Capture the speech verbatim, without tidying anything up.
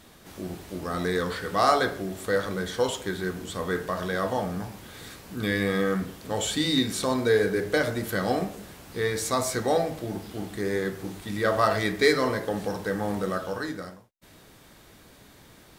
pour, pour aller au cheval et pour faire les choses que je vous avais parlé avant. Non? Et aussi, ils sont des, des paires différents et ça c'est bon pour, pour, que, pour qu'il y ait variété dans le comportement de la corrida.